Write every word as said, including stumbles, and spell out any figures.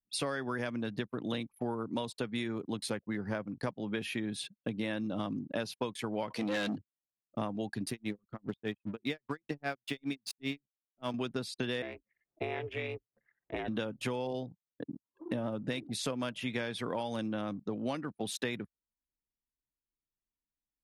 sorry we're having a different link for most of you. It looks like we are having a couple of issues. Again, um, as folks are walking in, um, we'll continue our conversation. But yeah, great to have Jamie and Steve um, with us today. Angie and uh, Joel, uh, thank you so much. You guys are all in uh, the wonderful state of